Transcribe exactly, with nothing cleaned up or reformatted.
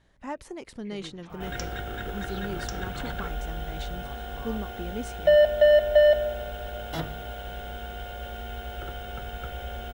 Perhaps an explanation of the method that was in use when I took my examinations will not be amiss here.